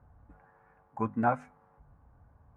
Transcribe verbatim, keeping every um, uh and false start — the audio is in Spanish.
Goodenough